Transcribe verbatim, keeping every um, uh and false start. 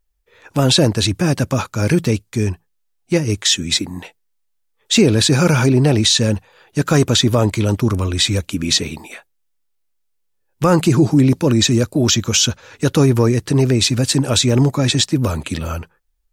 vaan sääntäsi päätä pahkaa ryteikköön ja eksyi sinne. Siellä se harhaili nälissään ja kaipasi vankilan turvallisia kiviseiniä. Vanki huhuili poliiseja kuusikossa ja toivoi, että ne veisivät sen asianmukaisesti vankilaan,